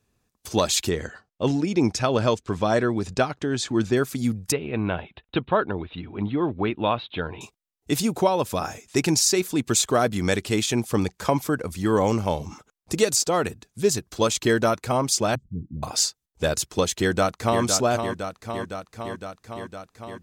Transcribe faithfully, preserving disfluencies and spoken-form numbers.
PlushCare, a leading telehealth provider with doctors who are there for you day and night to partner with you in your weight loss journey. If you qualify, they can safely prescribe you medication from the comfort of your own home. To get started, visit plushcare.com slash weight loss. That's plushcare.com slash